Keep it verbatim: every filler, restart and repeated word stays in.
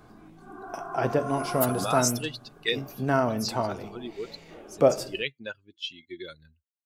I don't, not sure I understand Maastricht, Genf, now entirely. Hollywood sind but, sie direkt nach Vichy gegangen.